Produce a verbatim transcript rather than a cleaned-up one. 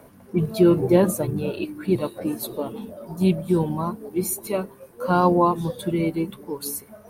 Ibyo byazanye ikwirakwizwa ry'ibyuma bisya kawa mu turere twose